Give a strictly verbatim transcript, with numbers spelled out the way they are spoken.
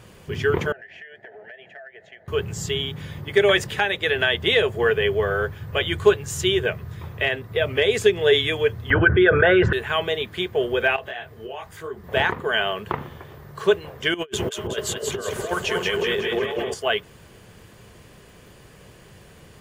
It was your turn to shoot. There were many targets you couldn't see. You could always kind of get an idea of where they were, but you couldn't see them. And amazingly, you would you would be amazed at how many people without that walkthrough background couldn't do as well as a fortune. It was like